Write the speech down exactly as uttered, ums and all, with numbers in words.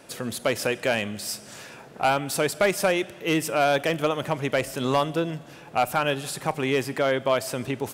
from Space Ape Games. Um, so Space Ape is a game development company based in London, uh, founded just a couple of years ago by some people